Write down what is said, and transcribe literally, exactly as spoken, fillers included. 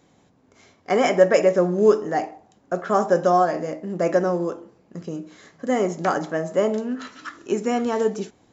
and then at the back there's a wood like across the door like that diagonal wood okay so that is not a difference then is there any other diff~